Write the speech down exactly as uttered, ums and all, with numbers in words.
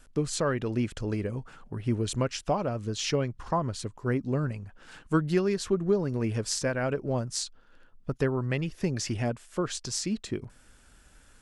though sorry to leave Toledo, where he was much thought of as showing promise of great learning, Virgilius would willingly have set out at once, but there were many things he had first to see to.